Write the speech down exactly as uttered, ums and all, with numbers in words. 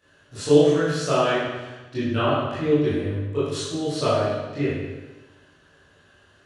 The soldier side did not appeal to him, but the school side did.